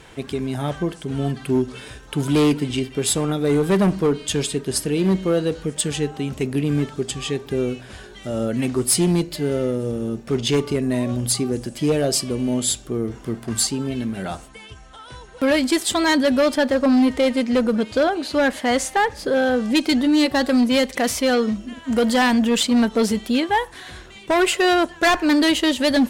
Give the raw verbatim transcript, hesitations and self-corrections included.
Ne kemi hapur të mund të, të vlejë të gjithë personave, jo vetëm për çështjet të strehimit, por edhe për çështjet të integrimit, për çështjet të uh, negocimit, uh, për gjetjen e mundësive të tjera, sidomos për, për punësimin e me radhë. Për gjithë çunat dhe gocat e komunitetit L G B T, gëzuar festat, viti dy mijë e katërmbëdhjetë ka sjell goxha ndryshime pozitive, por që prapë mendoj që është vetëm